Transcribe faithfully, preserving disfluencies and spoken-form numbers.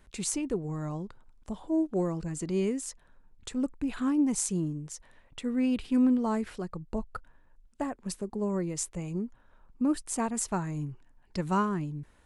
to see the world, the whole world as it is, to look behind the scenes, to read human life like a book, that was the glorious thing, most satisfying, divine.